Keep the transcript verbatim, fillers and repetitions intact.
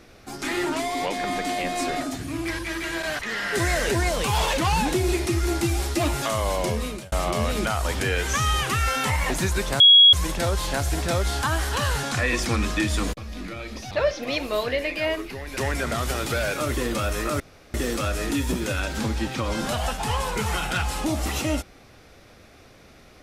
Welcome to Cancer. Really? Really? Oh, no, not like this. Is this the casting couch? Casting couch? Uh, I just want to do some drugs. That was me moaning again? Join them out on the bed. Okay, buddy. Okay, buddy. You do that, Monkey Kong.